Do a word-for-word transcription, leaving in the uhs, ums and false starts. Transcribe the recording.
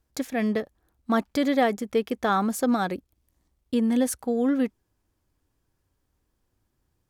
best friend മറ്റൊരു രാജ്യത്തേക്ക് താമസം മാറി, ഇന്നലെ സ്കൂൾ വി